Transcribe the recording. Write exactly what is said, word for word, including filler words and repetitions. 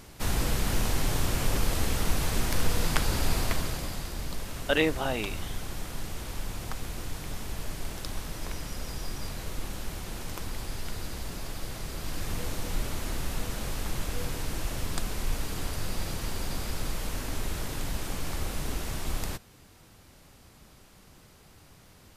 अरे भाई